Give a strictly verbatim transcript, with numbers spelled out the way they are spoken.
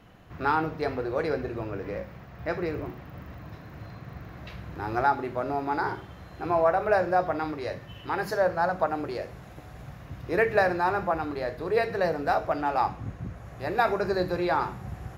நானூற்றி ஐம்பது கோடி வந்திருக்கு உங்களுக்கு, எப்படி இருக்கும்? நாங்களாம் அப்படி பண்ணுவோமானா? நம்ம உடம்புல இருந்தால் பண்ண முடியாது, மனசில் இருந்தாலும் பண்ண முடியாது, இருட்டில் இருந்தாலும் பண்ண முடியாது, துரியத்தில் இருந்தால் பண்ணலாம். என்ன கொடுக்குது துரியம்?